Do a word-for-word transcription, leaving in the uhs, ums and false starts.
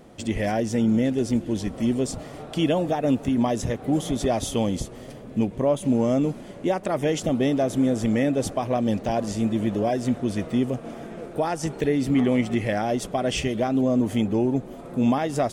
de reais em emendas impositivas que irão garantir mais recursos e ações no próximo ano e através também das minhas emendas parlamentares individuais impositivas, quase três milhões de reais para chegar no ano vindouro com mais ações.